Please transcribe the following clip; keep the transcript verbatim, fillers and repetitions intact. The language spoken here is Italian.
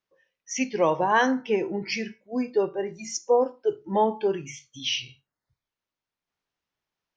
si trova anche un circuito per gli sport motoristici.